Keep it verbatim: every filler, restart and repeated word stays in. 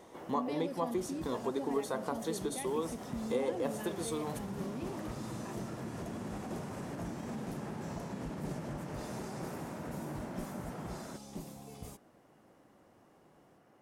uma, meio que uma facecam, poder conversar com as três pessoas. É, essas três pessoas vão...